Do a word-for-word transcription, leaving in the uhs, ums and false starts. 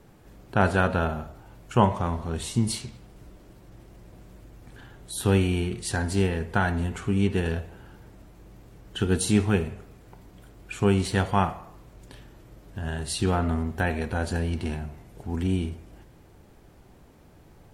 大家的状况和心情，所以想借大年初一的这个机会说一些话，呃，希望能带给大家一点鼓励